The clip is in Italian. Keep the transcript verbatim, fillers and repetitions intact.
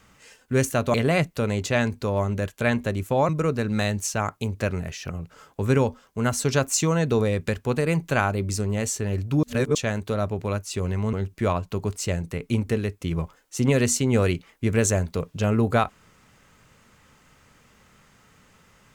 Lui è stato eletto nei cento under trenta di Forbro del Mensa International, ovvero un'associazione dove per poter entrare bisogna essere nel due per cento della popolazione con il più alto quoziente intellettivo. Signore e signori, vi presento Gianluca